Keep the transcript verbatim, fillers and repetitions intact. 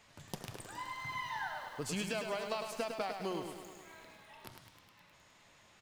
Let's use that right-left step back move.